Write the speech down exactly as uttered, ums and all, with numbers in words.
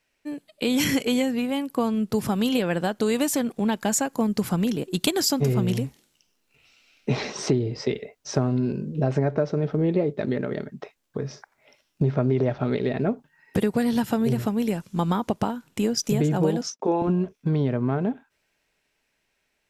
Ellas, ellas viven con tu familia, ¿verdad? Tú vives en una casa con tu familia. ¿Y quiénes son tu familia? Eh, sí, sí, son las gatas son mi familia y también obviamente, pues mi familia, familia, ¿no? Pero ¿cuál es la familia, Eh, familia? ¿Mamá, papá, tíos, tías, Vivo abuelos? con mi hermana